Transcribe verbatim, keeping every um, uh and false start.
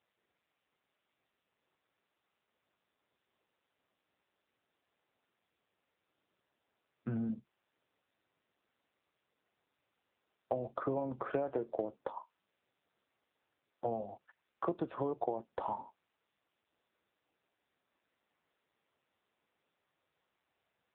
음, 어, 그건 그래야 될 것 같아. 어, 그것도 좋을 것 같아.